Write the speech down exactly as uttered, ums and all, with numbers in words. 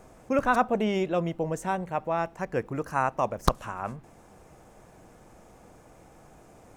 คุณลูกค้าครับพอดีเรามีโปรโมชั่นครับว่าถ้าเกิดคุณลูกค้าตอบแบบสอบถาม